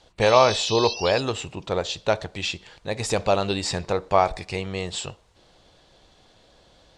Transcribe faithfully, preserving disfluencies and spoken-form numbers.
Però è solo quello su tutta la città, capisci? Non è che stiamo parlando di Central Park, che è immenso.